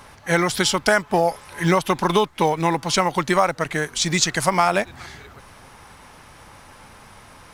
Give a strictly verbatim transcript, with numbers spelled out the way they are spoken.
e allo stesso tempo il nostro prodotto non lo possiamo coltivare perché si dice che fa male.